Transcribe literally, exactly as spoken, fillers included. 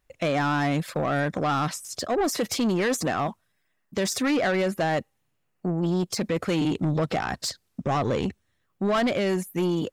A I for the last almost fifteen years now. There's three areas that we typically look at broadly. One is the